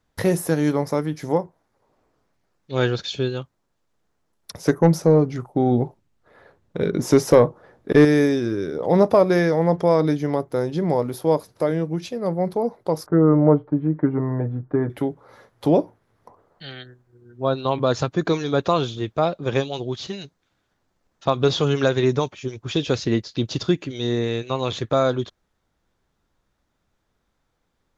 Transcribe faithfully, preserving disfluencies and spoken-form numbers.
très sérieux dans sa vie, tu vois. Ouais, je vois ce que tu veux dire. C'est comme ça, du coup, euh, c'est ça. Et euh, on a parlé, on a parlé du matin. Dis-moi, le soir, t'as une routine avant toi? Parce que moi, je t'ai dit que je méditais et tout. Toi? Hum, Ouais, non, bah, c'est un peu comme le matin, j'ai pas vraiment de routine. Enfin, bien sûr, je vais me laver les dents, puis je vais me coucher, tu vois, c'est les, les petits trucs, mais non, non, je sais pas le truc.